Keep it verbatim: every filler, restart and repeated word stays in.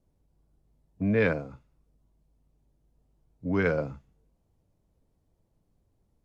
near, we're.